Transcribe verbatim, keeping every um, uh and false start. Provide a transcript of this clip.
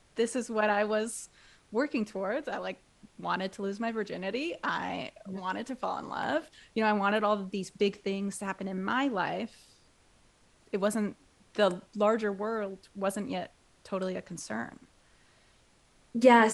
this is what I was working towards. I like wanted to lose my virginity. I wanted to fall in love. You know, I wanted all of these big things to happen in my life. It wasn't, the larger world wasn't yet totally a concern. Yes.